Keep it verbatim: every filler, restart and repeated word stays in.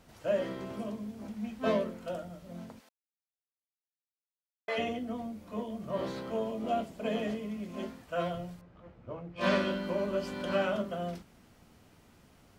Bello mi porta e non conosco la fretta, non cerco la strada